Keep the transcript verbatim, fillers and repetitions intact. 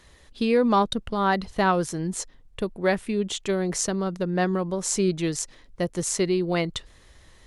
Here multiplied thousands took refuge during some of the memorable sieges that the city went